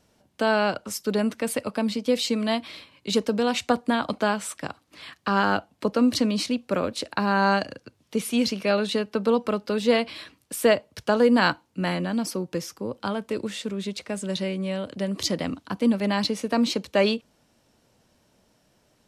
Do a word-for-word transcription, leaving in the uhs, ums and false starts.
Ta studentka si okamžitě všimne, že to byla špatná otázka a potom přemýšlí proč a ty jsi říkal, že to bylo proto, že se ptali na jména na soupisku, ale ty už Růžička zveřejnil den předem a ty novináři si tam šeptají,